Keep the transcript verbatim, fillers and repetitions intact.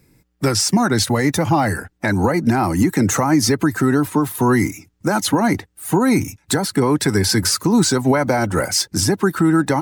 The smartest way to hire. And right now, you can try ZipRecruiter for free. That's right, free. Just go to this exclusive web address, zip recruiter dot